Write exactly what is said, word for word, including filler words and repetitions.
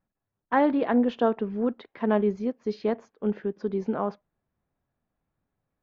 All die angestaute Wut kanalisiert sich jetzt und führt zu diesen Ausbrüchen.